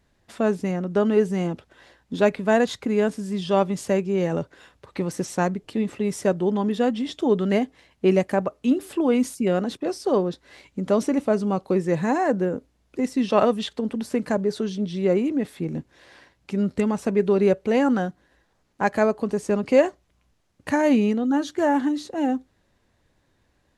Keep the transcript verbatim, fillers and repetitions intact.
fazendo, dando exemplo, já que várias crianças e jovens seguem ela, porque você sabe que o influenciador, o nome já diz tudo, né? Ele acaba influenciando as pessoas. Então, se ele faz uma coisa errada, esses jovens que estão tudo sem cabeça hoje em dia aí, minha filha, que não tem uma sabedoria plena, acaba acontecendo o quê? Caindo nas garras, é.